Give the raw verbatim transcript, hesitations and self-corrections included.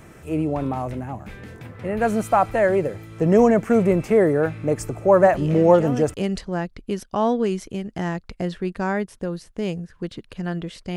eighty-one miles an hour. And it doesn't stop there either. The new and improved interior makes the Corvette the more than just... intellect is always in act as regards those things which it can understand.